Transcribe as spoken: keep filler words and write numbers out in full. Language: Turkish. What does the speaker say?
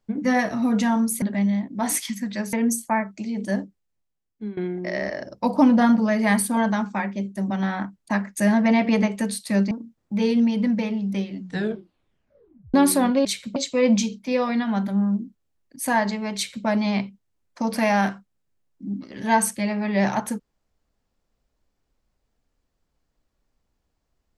Bir de hocam sevdi beni. Basket hocası. Derimiz farklıydı. Hmm. Ee, o konudan dolayı yani sonradan fark ettim bana taktığını. Ben hep yedekte tutuyordum. Değil miydim belli değildi. Ondan sonra da çıkıp hiç böyle ciddiye oynamadım. Sadece böyle çıkıp hani potaya rastgele böyle atıp